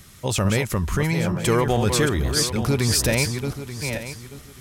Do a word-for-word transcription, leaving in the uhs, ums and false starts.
are made from premium, durable materials, including stain